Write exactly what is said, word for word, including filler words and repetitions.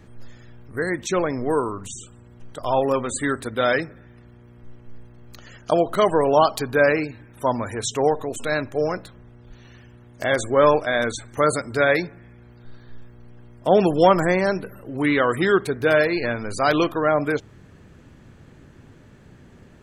Very chilling words to all of us here today. I will cover a lot today from a historical standpoint as well as present day. On the one hand, we are here today, and as I look around this